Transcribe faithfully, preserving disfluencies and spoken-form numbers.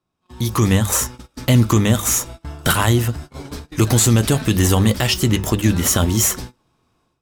E-commerce, M-commerce, Drive, le consommateur peut désormais acheter des produits ou des services